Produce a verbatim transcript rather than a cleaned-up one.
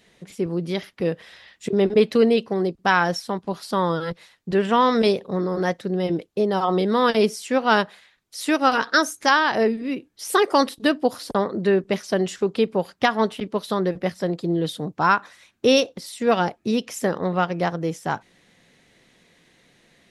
C'est vous dire que je vais même m'étonner qu'on n'ait pas cent pour cent hein, de gens, mais on en a tout de même énormément. Et sur, euh, sur euh, Insta, euh, cinquante-deux pour cent de personnes choquées pour quarante-huit pour cent de personnes qui ne le sont pas. Et sur X, on va regarder ça.